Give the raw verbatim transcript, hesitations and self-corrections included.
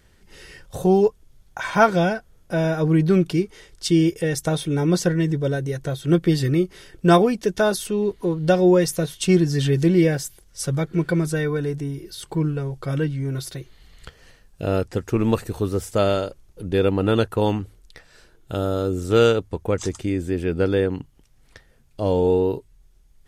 خو هغه اوریدونکو چې تاسو نامه سره نه دی بلد یا تاسو نه پیژنئ ناغوی ته تاسو دغه وایي تاسو چیرې زیږیدلی یاست سبق مو کوم ځای ویلی دی سکول او کالج یونیورسيټي تر ټولو مخکې خو زه ستا ډېره مننه کوم زه په کوټه کې زیږیدلی یم او